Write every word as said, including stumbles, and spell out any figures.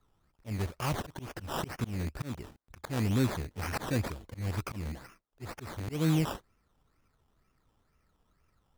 and with obstacles consistently encountered, determination is essential in overcoming them. It's this willingness